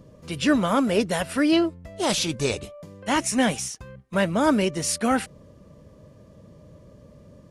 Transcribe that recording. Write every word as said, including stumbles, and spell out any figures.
Did your mom made that for you? Yeah, she did. That's nice. My mom made this scarf